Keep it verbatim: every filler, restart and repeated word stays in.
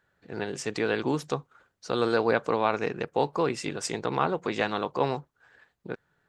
en el sentido del gusto. Solo le voy a probar de, de poco y si lo siento malo, pues ya no lo como.